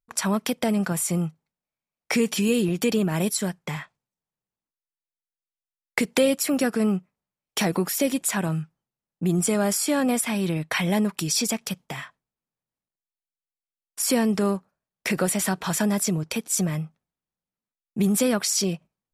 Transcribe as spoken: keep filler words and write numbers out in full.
정확했다는 것은 그 뒤의 일들이 말해주었다. 그때의 충격은 결국 쐐기처럼 민재와 수연의 사이를 갈라놓기 시작했다. 수연도 그것에서 벗어나지 못했지만 민재 역시